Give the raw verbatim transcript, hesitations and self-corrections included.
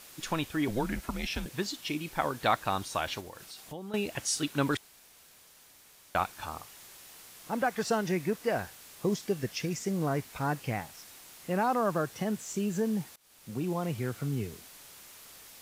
twenty-three award information, visit j d power dot com slash awards. Only at sleep number dot com. I'm Doctor Sanjay Gupta, host of the Chasing Life podcast. In honor of our tenth season, we want to hear from you.